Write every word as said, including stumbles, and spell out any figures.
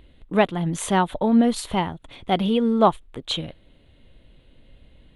Rattler himself almost felt that he loved the church.